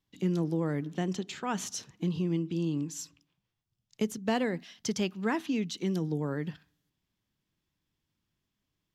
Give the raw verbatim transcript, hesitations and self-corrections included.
in the Lord than to trust in human beings. It's better to take refuge in the Lord